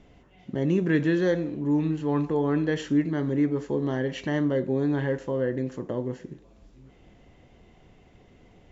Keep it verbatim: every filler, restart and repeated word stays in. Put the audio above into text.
Many bridges and grooms want to earn their sweet memory before marriage time by going ahead for wedding photography.